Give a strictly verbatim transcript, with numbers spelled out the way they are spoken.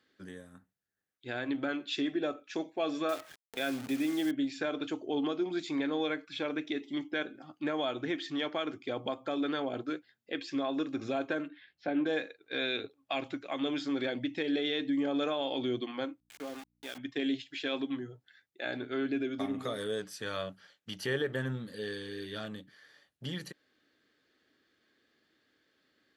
ya. Yani ben şey bile çok fazla, yani dediğin gibi bilgisayarda çok olmadığımız için genel olarak dışarıdaki etkinlikler ne vardı hepsini yapardık ya. Bakkalda ne vardı hepsini alırdık. Zaten sen de e, artık anlamışsındır yani bir T L'ye dünyaları alıyordum ben. Şu an yani bir T L hiçbir şey alınmıyor. Yani öyle de bir durum Kanka var. evet ya. bir T L benim e, yani bir